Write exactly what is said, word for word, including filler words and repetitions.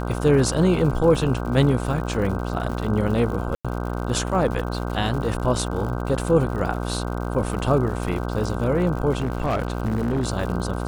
If there is any important manufacturing plant in your neighborhood, describe it, and, if possible, get photographs, for photography plays a very important part in the news items of